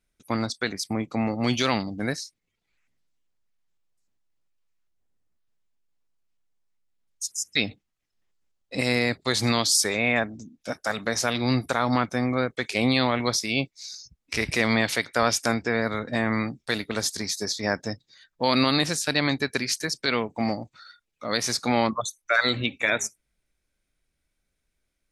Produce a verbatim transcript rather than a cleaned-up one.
con las pelis, muy como muy llorón, ¿me entendés? Sí. Eh, pues no sé, a- a- tal vez algún trauma tengo de pequeño o algo así, que, que me afecta bastante ver em, películas tristes, fíjate. O no necesariamente tristes, pero como a veces como nostálgicas.